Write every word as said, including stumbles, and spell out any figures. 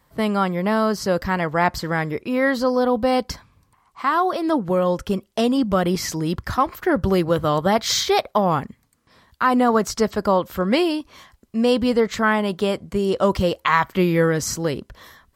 thing on your nose so it kind of wraps around your ears a little bit. How in the world can anybody sleep comfortably with all that shit on? I know it's difficult for me. Maybe they're trying to get the, okay, after you're asleep.